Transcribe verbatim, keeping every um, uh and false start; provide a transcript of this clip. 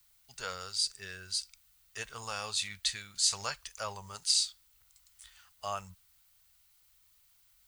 does is it allows you to select elements on